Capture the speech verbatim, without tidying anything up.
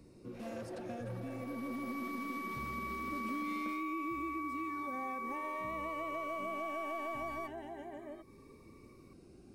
Past have been the dreams you have had.